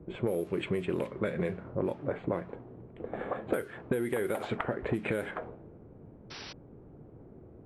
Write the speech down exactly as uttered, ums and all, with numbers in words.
small, which means you're letting in a lot less light. So there we go, that's a Praktica